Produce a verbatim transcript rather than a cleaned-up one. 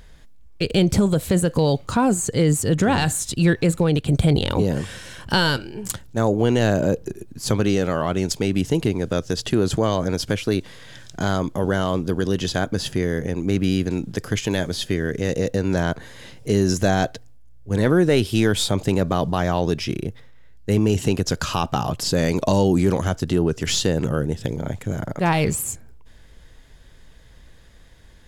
until the physical cause is addressed, you're is going to continue. Yeah. Um, now, when uh, somebody in our audience may be thinking about this too as well, and especially um, around the religious atmosphere and maybe even the Christian atmosphere in, in that, is that whenever they hear something about biology, they may think it's a cop-out saying, oh, you don't have to deal with your sin or anything like that. Guys,